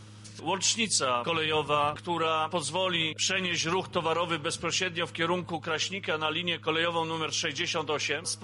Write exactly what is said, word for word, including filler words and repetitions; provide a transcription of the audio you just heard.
Łącznica kolejowa, która pozwoli przenieść ruch towarowy bezpośrednio w kierunku Kraśnika na linię kolejową numer sześćdziesiąt osiem.